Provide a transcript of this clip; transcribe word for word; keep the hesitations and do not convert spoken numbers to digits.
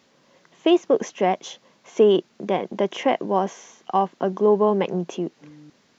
Facebook's Stretch said that the threat was of A global magnitude